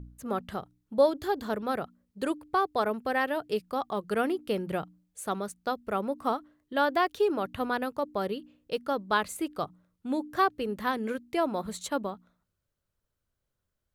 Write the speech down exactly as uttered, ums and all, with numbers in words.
ମଠ ବୌଦ୍ଧ ଧର୍ମର ଦ୍ରୁକ୍‌ପା ପରମ୍ପରାର ଏକ ଅଗ୍ରଣୀ କେନ୍ଦ୍ର, ସମସ୍ତ ପ୍ରମୁଖ ଲଦାଖୀ ମଠମାନଙ୍କ ପରି ଏକ ବାର୍ଷିକ ମୁଖା ପିନ୍ଧା ନୃତ୍ୟ ମହୋତ୍ସବ